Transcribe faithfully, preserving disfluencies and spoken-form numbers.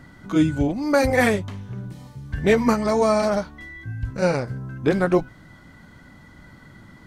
ke Ivo mang ai. Memang lawa. Ha, dan ada